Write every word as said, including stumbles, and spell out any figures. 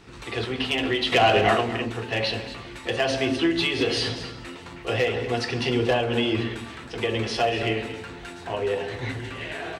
because we can't reach God in our own imperfection. It has to be through Jesus. But hey, let's continue with Adam and Eve. I'm getting excited here. Oh yeah.